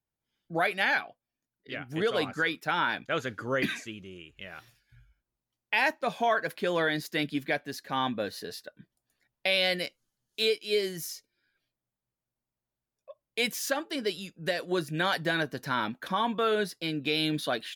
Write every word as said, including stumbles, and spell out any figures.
right now. Yeah, really awesome. Great time. That was a great C D. Yeah. At the heart of Killer Instinct, you've got this combo system. And it is, it's something that you, that was not done at the time. Combos in games like